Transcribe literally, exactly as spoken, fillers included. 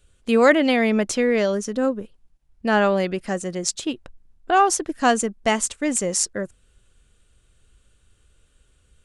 The ordinary material is adobe, not only because it is cheap, but also because it best resists earthquakes.